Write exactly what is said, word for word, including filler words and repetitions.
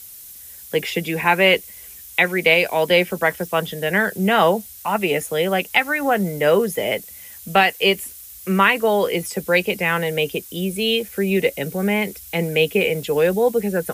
Like, should you have it every day, all day for breakfast, lunch, and dinner? No, obviously. Like, everyone knows it, but it's my goal is to break it down and make it easy for you to implement and make it enjoyable, because that's the